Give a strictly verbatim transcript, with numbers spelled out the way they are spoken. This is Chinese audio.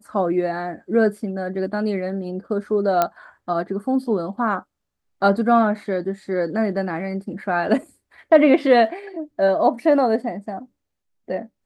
草原、热情的这个当地人民、特殊的呃这个风俗文化，呃，最重要的是就是那里的男人挺帅的，他这个是呃 optional 的选项，对。